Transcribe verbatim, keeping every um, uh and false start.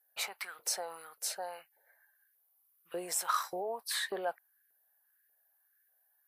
שתרצה או ירצה, בהיזכרות של